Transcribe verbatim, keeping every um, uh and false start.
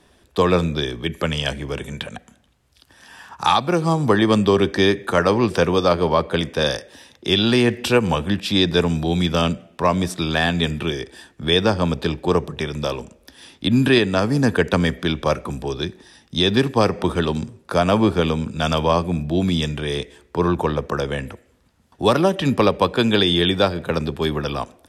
தொடர்ந்து விற்பனையாகி வருகின்றன. ஆபிரகாம் வழிவந்தோருக்கு கடவுள் தருவதாக வாக்களித்த எல்லையற்ற மகிழ்ச்சியை தரும் பூமிதான் பிராமிஸ் லேண்ட் என்று வேதாகமத்தில் கூறப்பட்டிருந்தாலும் இன்றைய நவீன கட்டமைப்பில் பார்க்கும்போது எதிர்பார்ப்புகளும் கனவுகளும் நனவாகும் பூமி என்றே பொருள் கொள்ளப்பட வேண்டும். வரலாற்றின் பல பக்கங்களை எளிதாக கடந்து போய்விடலாம்.